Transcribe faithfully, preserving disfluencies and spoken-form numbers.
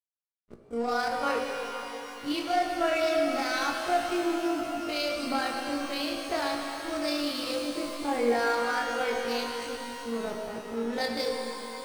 இவர்களில் நாற்பத்தி மூன்று பேர் மட்டுமே தற்போதைய எம்பிக்கள் ஆவார்கள் என்று கூறப்பட்டுள்ளது.